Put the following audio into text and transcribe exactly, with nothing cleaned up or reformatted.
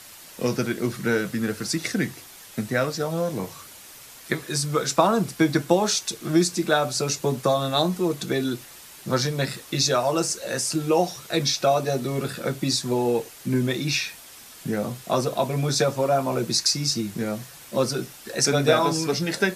Oder auf einer, bei einer Versicherung. Haben die auch ein Januarloch? Ja, es ist spannend. Bei der Post wüsste ich, glaube ich, so spontan eine Antwort, weil wahrscheinlich ist ja alles, ein Loch entsteht ja durch etwas, das nicht mehr ist. Ja. Also, aber muss ja vorher mal etwas gewesen sein. Ja. Also, es dann wäre das wahrscheinlich dort